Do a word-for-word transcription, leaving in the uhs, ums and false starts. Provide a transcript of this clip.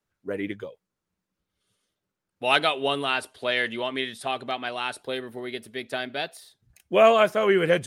ready to go. Well, I got one last player. Do you want me to talk about my last player before we get to big time bets? Well, I thought we would head